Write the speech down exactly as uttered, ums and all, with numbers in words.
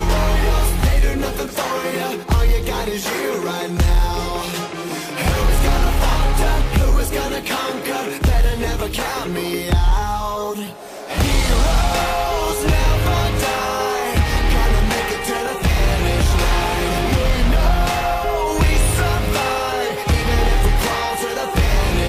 Hate or nothing for ya, all you got is you right now. Who is gonna falter, who is gonna conquer, better never count me out. Heroes never die, gonna make it to the finish line. We know we survive, even if we crawl to the finish.